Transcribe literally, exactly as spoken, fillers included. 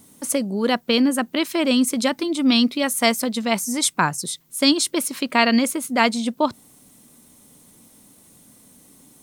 assegura apenas a preferência de atendimento e acesso a diversos espaços, sem especificar a necessidade de portão.